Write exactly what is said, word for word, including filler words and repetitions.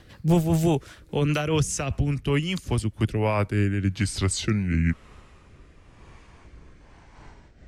w w w punto ondarossa punto info, su cui trovate le registrazioni dei